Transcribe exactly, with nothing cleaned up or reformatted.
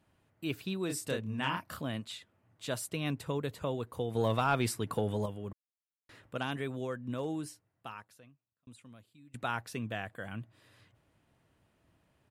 if he was to not clinch, just stand toe-to-toe with Kovalev, obviously Kovalev would win. But Andre Ward knows boxing, comes from a huge boxing background.